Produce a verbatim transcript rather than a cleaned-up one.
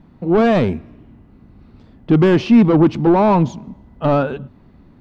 way to Beersheba, which belongs uh,